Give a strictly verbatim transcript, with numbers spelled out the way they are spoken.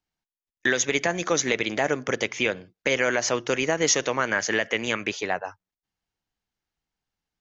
Los británicos le brindaron protección, pero las autoridades otomanas la tenían vigilada.